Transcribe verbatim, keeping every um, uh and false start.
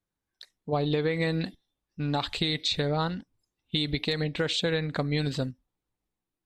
While living in Nakhichevan, he became interested in communism.